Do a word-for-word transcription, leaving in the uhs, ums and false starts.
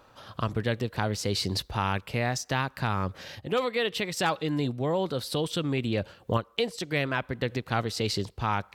on productive conversations podcast dot com. And don't forget to check us out in the world of social media. We're on Instagram at Productive Conversations Podcast.